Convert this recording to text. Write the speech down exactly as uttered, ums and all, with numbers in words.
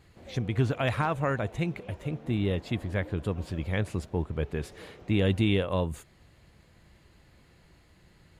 Because I have heard, I think I think the uh, Chief Executive of Dublin City Council spoke about this, the idea of